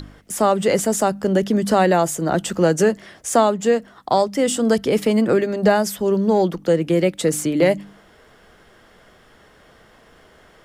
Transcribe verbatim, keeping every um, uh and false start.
Savcı esas hakkındaki mütalasını açıkladı. Savcı, altı yaşındaki Efe'nin ölümünden sorumlu oldukları gerekçesiyle